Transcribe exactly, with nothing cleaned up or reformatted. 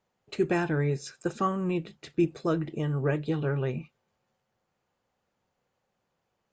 To batteries, the phone needed to be plugged in regularly.